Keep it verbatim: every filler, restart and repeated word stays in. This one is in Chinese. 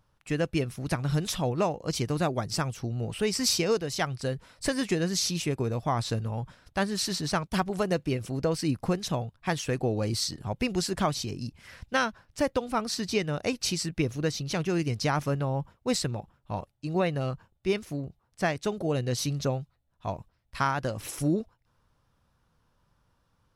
觉得蝙蝠长得很丑陋，而且都在晚上出没，所以是邪恶的象征，甚至觉得是吸血鬼的化身哦。但是事实上大部分的蝙蝠都是以昆虫和水果为食，并不是靠血液。那在东方世界呢，诶其实蝙蝠的形象就有点加分哦。为什么？因为呢蝙蝠在中国人的心中，它的福